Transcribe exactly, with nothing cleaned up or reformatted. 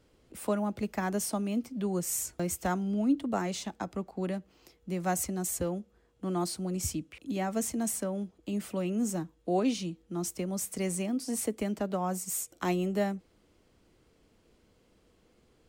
foram aplicadas somente duas. Está muito baixa a procura de vacinação no nosso município. E a vacinação influenza, hoje, nós temos trezentas e setenta doses ainda